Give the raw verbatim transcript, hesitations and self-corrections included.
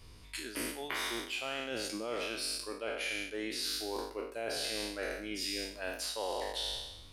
is also China's largest production base for potassium, magnesium, and salt.